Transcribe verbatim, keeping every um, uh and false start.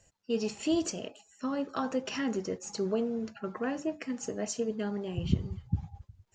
He defeated five other candidates to win the Progressive Conservative nomination.